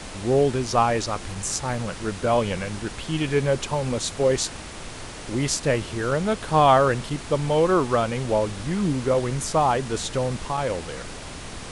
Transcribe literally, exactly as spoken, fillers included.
rolled his eyes up in silent rebellion, and repeated in a toneless voice, "We stay here in the car and keep the motor running while you go inside the stone pile there."